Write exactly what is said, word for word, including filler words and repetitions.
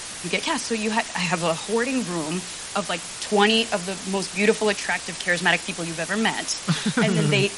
you get cast. So you ha- I have a hoarding room of like twenty of the most beautiful, attractive, charismatic people you've ever met. And then they